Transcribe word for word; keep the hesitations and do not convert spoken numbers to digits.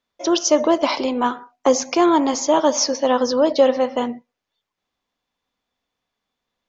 Ur ttagad a Ḥlima, azekka ad n-aseɣ ad ssutreɣ zzwaǧ ar baba-m.